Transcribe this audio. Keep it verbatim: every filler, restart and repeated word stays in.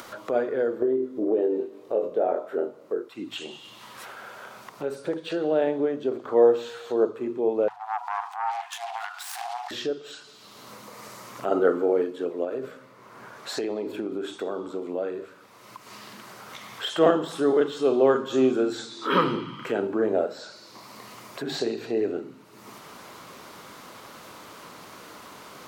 by every wind of doctrine or teaching. This picture language, of course, for people that ships on their voyage of life, sailing through the storms of life, storms through which the Lord Jesus can bring us to safe haven.